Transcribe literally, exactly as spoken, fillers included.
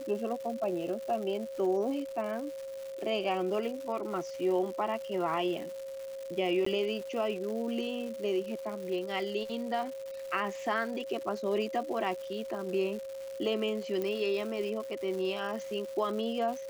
incluso los compañeros también, todos están regando la información para que vayan. Ya yo le he dicho a Yuli, le dije también a Linda, a Sandy que pasó ahorita por aquí también, le mencioné y ella me dijo que tenía cinco amigas